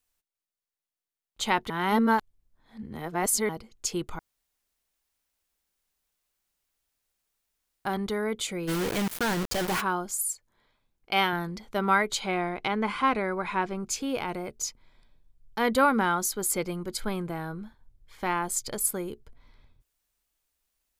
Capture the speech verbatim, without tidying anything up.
Chapter Emma Nevesard Tea Party. Under a tree in front of the house, and the March Hare and the Hatter were having tea at it. A Dormouse was sitting between them, fast asleep.